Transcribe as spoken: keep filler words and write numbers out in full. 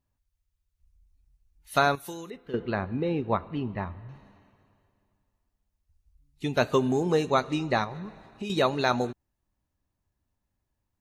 Phàm phu đích thực là mê hoặc điên đảo. Chúng ta không muốn mê hoặc điên đảo, hy vọng là một